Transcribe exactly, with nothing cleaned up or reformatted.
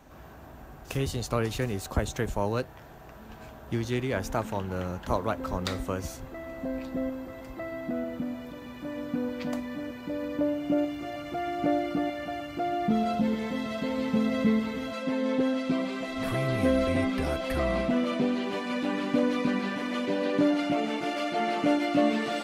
Case installation is quite straightforward. Usually I start from the top right corner first.